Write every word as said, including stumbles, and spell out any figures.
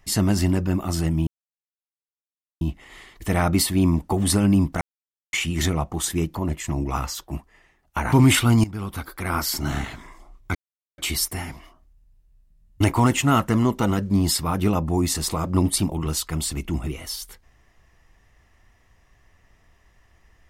se mezi nebem a zemí, která by svým kouzelným právem šířila po světě konečnou lásku. A pomyšlení bylo tak krásné a čisté. Nekonečná temnota nad ní sváděla boj se slábnoucím odleskem svitu hvězd.